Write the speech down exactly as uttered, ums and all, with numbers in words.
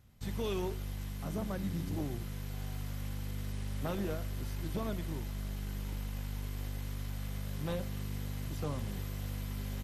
Sikoyo, Azamani Vitro. Maria, ils ont un micro. Mais, tout ça va.